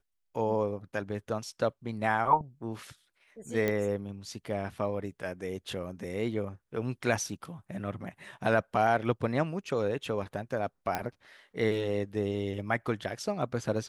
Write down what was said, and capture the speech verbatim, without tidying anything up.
o tal vez Don't Stop Me Now, uf, Sí, de mi música favorita, de hecho, de ellos, es un clásico enorme. A la par, lo ponía mucho, de hecho, bastante a la par eh, de Michael Jackson, a pesar de